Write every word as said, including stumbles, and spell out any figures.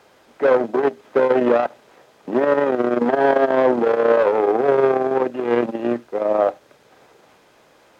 go with the немалого денега.